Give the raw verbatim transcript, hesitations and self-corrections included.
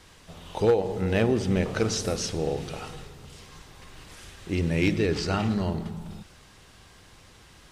Ko ne uzme krsta svoga i ne ide za mnom,